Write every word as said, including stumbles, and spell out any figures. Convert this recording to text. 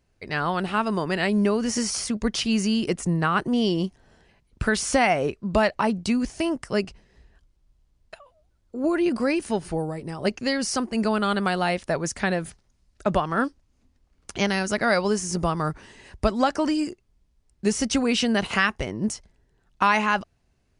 right now and have a moment. I know this is super cheesy. It's not me per se, but I do think, like, what are you grateful for right now? Like, there's something going on in my life that was kind of a bummer. And I was like, all right, well, this is a bummer. But luckily, the situation that happened, I have